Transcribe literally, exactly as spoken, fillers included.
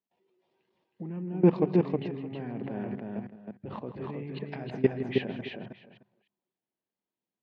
اونم نه به خاطر اینکه مردن، به خاطر اینکه اذیت میشن.